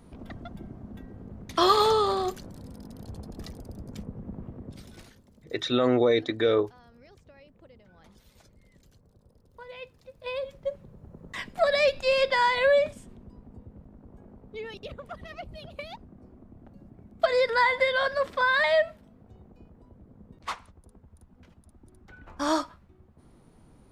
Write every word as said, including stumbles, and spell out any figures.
Oh! It's a long way to go. Um, real story, put it in one. What I did. What I did, Iris. You, you put everything in? But it landed on the five. Oh.